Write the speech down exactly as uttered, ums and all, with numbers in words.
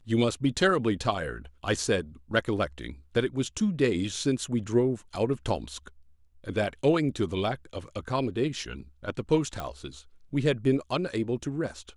"You must be terribly tired," I said, recollecting that it was two days since we drove out of Tomsk, and that owing to the lack of accommodation at the post houses we had been unable to rest.